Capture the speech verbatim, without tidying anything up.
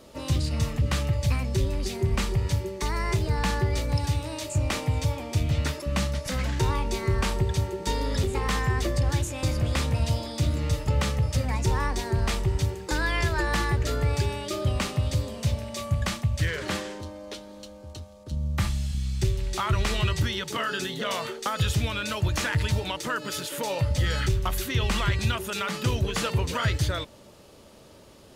A burden to y'all. I just wanna know exactly what my purpose is for. Yeah, I feel like nothing I do is ever right.